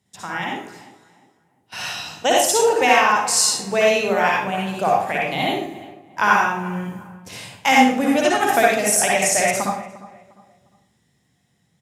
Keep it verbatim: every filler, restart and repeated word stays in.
time. Let's talk about where you were at when you got pregnant. Um, and we really want to focus, I guess, today's